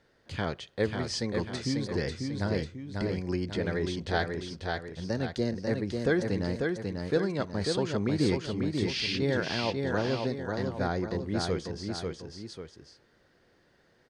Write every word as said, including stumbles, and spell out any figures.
Couch every Couch single every Tuesday, Tuesday night Tuesday, doing lead night, generation lead tactics, tactics, and then again and then every again, Thursday every night, Thursday night, filling up my social media social media to share out relevant, relevant and valuable resources. resources.